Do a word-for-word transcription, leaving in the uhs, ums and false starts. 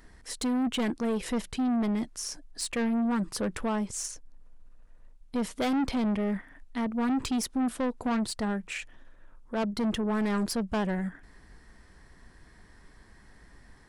Stew gently fifteen minutes, stirring once or twice. If then tender, add one teaspoonful cornstarch rubbed into one ounce of butter.